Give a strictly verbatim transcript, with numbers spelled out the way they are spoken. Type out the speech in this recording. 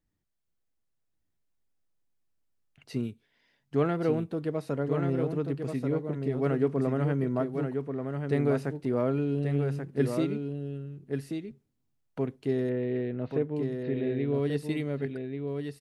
Sí. Yo me Sí. pregunto qué pasará Yo con me mis otros pregunto qué pasará dispositivos con mis porque, bueno, otros yo por lo menos dispositivos en mi porque, bueno, MacBook yo por lo menos en mi tengo MacBook desactivado tengo el, el desactivado Siri el, el Siri porque, no sé, pues, si le porque, digo, no oye sé, Siri, pues, me si pesca. le digo, oye,